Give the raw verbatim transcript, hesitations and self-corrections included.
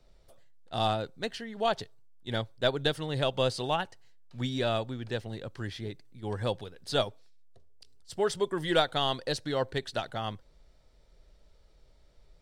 uh, make sure you watch it. You know, that would definitely help us a lot. We uh, we would definitely appreciate your help with it. So, sportsbook review dot com, S B R picks dot com.